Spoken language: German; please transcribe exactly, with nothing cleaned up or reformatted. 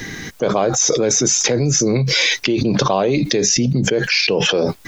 bereits Resistenzen gegen drei der sieben Wirkstoffe.